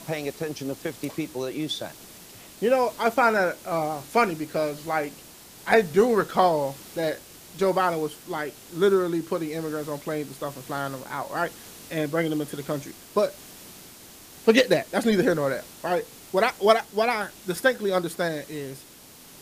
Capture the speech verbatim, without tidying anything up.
paying attention to fifty people that you sent? You know, I find that uh, funny because, like, I do recall that Joe Biden was, like, literally putting immigrants on planes and stuff and flying them out, right, and bringing them into the country. But forget that. That's neither here nor there, right? What I what I what I distinctly understand is